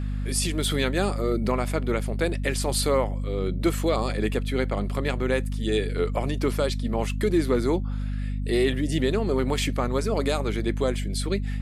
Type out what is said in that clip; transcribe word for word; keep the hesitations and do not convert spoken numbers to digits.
Si je me souviens bien, euh, dans la fable de La Fontaine, elle s'en sort euh, deux fois. Hein. Elle est capturée par une première belette qui est euh, ornithophage, qui mange que des oiseaux. Et elle lui dit, mais non, mais moi je suis pas un oiseau, regarde, j'ai des poils, je suis une souris.